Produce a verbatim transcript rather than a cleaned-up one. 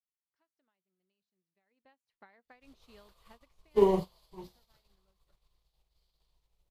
Customizing the nation's very best firefighting shields has expanded, providing the most